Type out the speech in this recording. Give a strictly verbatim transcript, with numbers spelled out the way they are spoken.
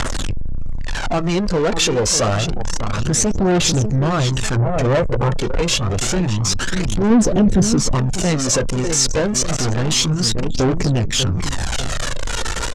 On the intellectual side, the separation of mind from direct occupation with things means emphasis on things at the expense of relations or connection.